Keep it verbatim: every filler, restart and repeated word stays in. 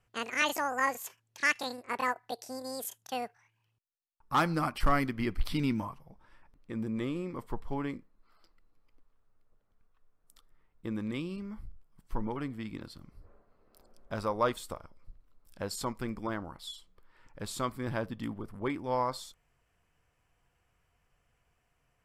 And Isol loves talking about bikinis, too. I'm not trying to be a bikini model. In the name of promoting... In the name of promoting veganism as a lifestyle, as something glamorous, as something that had to do with weight loss,